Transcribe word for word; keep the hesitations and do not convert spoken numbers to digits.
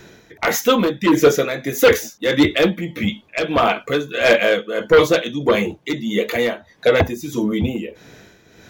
I still maintain since ninety-six. Yeah, the M P P, my president, Professor Edubayin, Edi Yakaya, can I tell you so we need.